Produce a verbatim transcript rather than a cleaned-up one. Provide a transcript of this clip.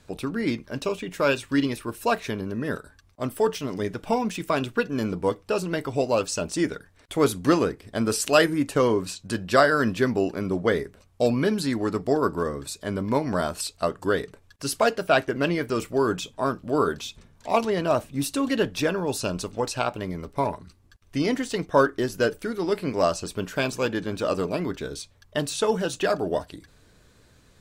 to read until she tries reading its reflection in the mirror. Unfortunately, the poem she finds written in the book doesn't make a whole lot of sense either. "'Twas brillig, and the slithy toves did gyre and gimble in the wabe. All mimsy were the borogroves, and the momraths outgrabe." Despite the fact that many of those words aren't words, oddly enough, you still get a general sense of what's happening in the poem. The interesting part is that Through the Looking Glass has been translated into other languages, and so has Jabberwocky.